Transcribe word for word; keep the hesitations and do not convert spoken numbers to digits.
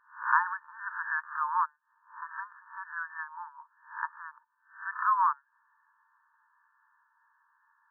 I was here for her to go on, and when she said there was no more, I said, so go on.